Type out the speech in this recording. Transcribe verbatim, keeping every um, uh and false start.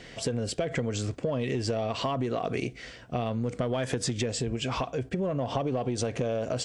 End of the spectrum, which is the point, is uh, Hobby Lobby, um, which my wife had suggested. Which, if people don't know, Hobby Lobby is like a, a